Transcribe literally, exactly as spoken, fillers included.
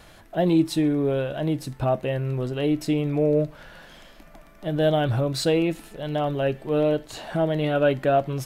I need to uh, I need to pop in, was it eighteen more? And then I'm home safe, and now I'm like, what? How many have I gotten